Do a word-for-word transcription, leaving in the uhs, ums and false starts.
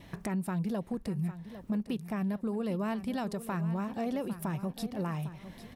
การฟังที่เราพูดถึงมันปิดการรับรู้เลยว่าที่เราจะฟังว่าเอ้ยแล้วอีกฝ่ายเขาคิดอะไร